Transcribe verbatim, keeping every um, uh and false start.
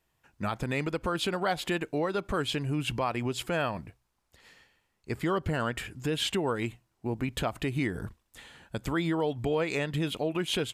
not the name of the person arrested or the person whose body was found. If you're a parent, this story will be tough to hear. A three-year-old boy and his older sister